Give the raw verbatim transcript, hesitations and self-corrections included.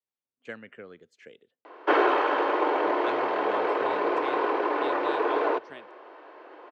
Jeremy Curley gets traded. I would love for him to trade. Give me all the Trent.